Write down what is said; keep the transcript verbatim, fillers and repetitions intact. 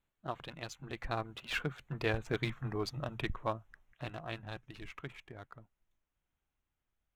Auf den ersten Blick haben die Schriften der serifenlosen Antiqua eine einheitliche Strichstärke.